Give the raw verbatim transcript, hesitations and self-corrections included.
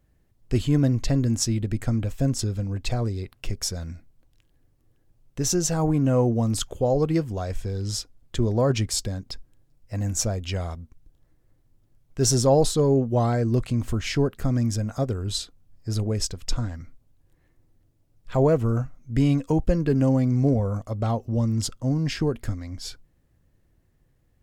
The human tendency to become defensive and retaliate kicks in. This is how we know one's quality of life is, to a large extent, an inside job. This is also why looking for shortcomings in others is a waste of time. However, being open to knowing more about one's own shortcomings